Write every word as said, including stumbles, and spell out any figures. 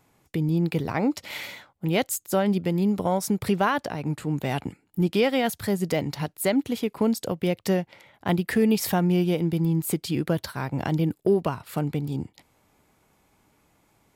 Benin gelangt. Und jetzt sollen die Benin-Bronzen Privateigentum werden. Nigerias Präsident hat sämtliche Kunstobjekte an die Königsfamilie in Benin City übertragen, an den Oba von Benin.